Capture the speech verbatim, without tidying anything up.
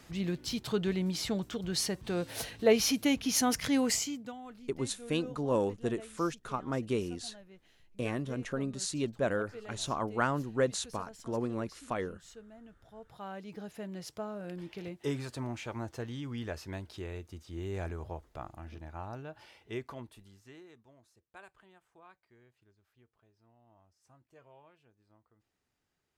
Le titre de l'émission autour de cette laïcité qui s'inscrit aussi dans l'idée It was faint glow that at first caught my gaze, and on turning to see it better, I saw a round red spot glowing like fire. Exactement, chère Nathalie, oui, la semaine qui est dédiée à l'Europe en général. Et comme tu disais, bon, c'est pas la première fois que Philosophie au présent s'interroge, disons comme